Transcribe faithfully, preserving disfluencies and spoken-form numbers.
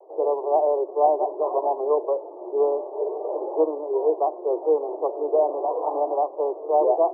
Got over for that early try, that got them on me up, but you were gunning that you hit that so soon and got you down on the end of that first try. Yeah.